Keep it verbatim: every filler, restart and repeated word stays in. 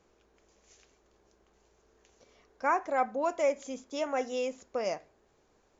как работает система есп